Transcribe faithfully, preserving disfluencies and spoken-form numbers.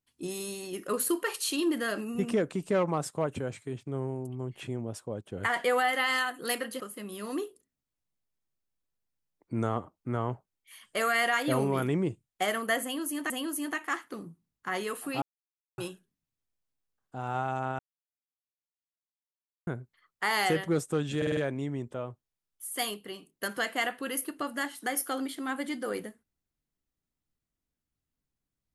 E eu super tímida. O que que é, o que que é o mascote? Eu acho que a gente não, não tinha um mascote, eu Ah, acho. eu era. Lembra de você, Miyumi? Não, não. Eu era a É um Yumi. anime? Era um desenhozinho, desenhozinho da Cartoon. Aí eu fui Yumi. Ah, sempre Era, gostou de anime, então. sempre. Tanto é que era por isso que o povo da, da escola me chamava de doida.